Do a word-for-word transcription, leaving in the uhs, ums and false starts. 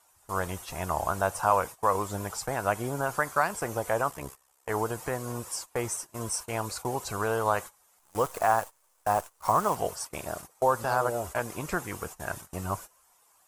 for any channel, and that's how it grows and expands. Like even that Frank Grimes thing, like I don't think there would have been space in Scam School to really like look at that carnival scam or to have a, an interview with him, you know.